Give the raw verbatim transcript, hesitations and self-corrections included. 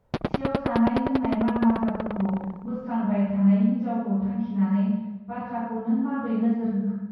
सिङाव जानाय लोंनाय मा मा जादों बुस्थांबाय थानाय हिनजावखौ थांखिनानै बाथ्राखौ नों माब्रै नोजोर